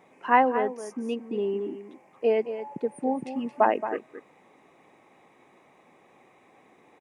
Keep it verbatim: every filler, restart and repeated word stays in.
Pilots nicknamed it the Forty Viper.